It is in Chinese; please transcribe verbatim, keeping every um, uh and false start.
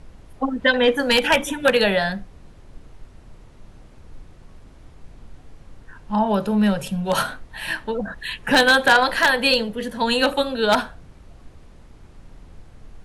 我好像没没太听过这个人。哦，我都没有听过。我可能咱们看的电影不是同一个风格。